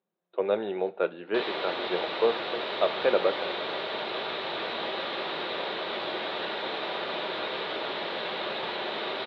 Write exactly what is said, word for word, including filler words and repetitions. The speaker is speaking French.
Ton ami Montalivet est arrivé en poste après la bataille.